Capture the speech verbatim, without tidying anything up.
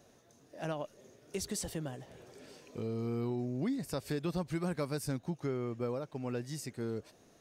Alors, est-ce que ça fait mal ? euh, Oui, ça fait d'autant plus mal qu'en fait c'est un coup que, ben voilà, comme on l'a dit, c'est que